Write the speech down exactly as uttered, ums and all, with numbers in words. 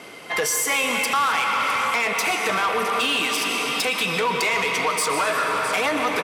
at the same time and take them out with ease, taking no damage whatsoever. And with the